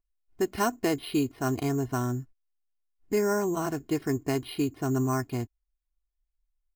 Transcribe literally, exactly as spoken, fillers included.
The top bed sheets on Amazon. There are a lot of different bed sheets on the market.